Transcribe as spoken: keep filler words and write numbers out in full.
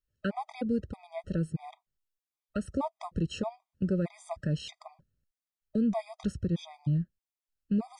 Она требует поменять размер. А склад то при чем, говори с заказчиком. Он дает распоряжение. Мы